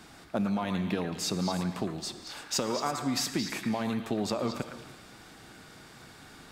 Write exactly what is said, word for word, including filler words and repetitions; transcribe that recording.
and the mining guilds, so the mining pools. So as we speak, mining pools are open.